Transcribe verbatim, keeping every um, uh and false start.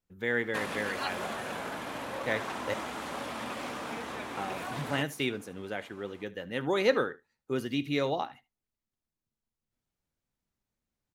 Very, very, very high level. Okay. They, uh, Lance Stevenson, who was actually really good then. They had Roy Hibbert, who was a D P O Y.